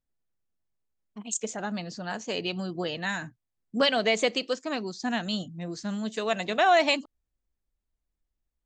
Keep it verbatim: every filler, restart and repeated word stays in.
Ay, es que esa también es una serie muy buena. Bueno, de ese tipo es que me gustan a mí, me gustan mucho. Bueno, yo veo de gente